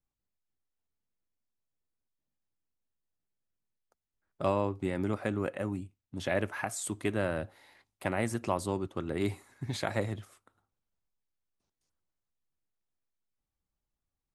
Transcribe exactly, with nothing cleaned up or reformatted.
اه بيعملوا حلو قوي، مش عارف، حاسه كده كان عايز يطلع ظابط ولا ايه؟ مش عارف.